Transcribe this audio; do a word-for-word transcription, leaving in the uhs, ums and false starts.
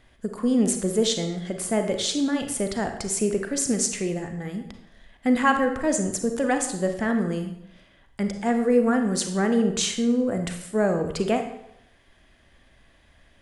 The Queen's physician had said that she might sit up to see the Christmas tree that night and have her presents with the rest of the family, and everyone was running to and fro to get